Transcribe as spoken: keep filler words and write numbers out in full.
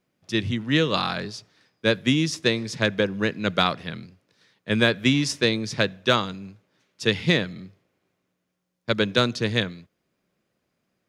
did he realize that these things had been written about him, and that these things had done to him, had been done to him.